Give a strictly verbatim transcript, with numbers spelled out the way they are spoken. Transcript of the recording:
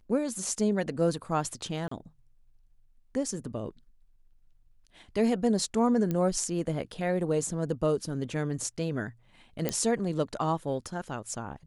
Where is the steamer that goes across the channel? This is the boat. There had been a storm in the North Sea that had carried away some of the boats on the German steamer, and it certainly looked awful tough outside.